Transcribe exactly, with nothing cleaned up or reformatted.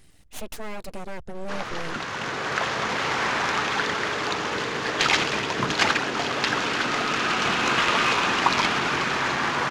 She tried to get up and leave me.